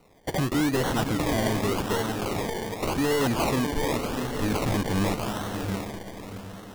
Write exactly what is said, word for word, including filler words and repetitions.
I can do this and I can hold it, but pure and simple is something else.